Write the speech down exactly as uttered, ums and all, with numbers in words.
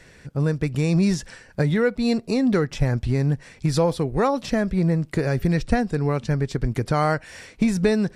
Olympic game. He's a European indoor champion. He's also world champion in, uh, he finished tenth in World Championship in Qatar. He's been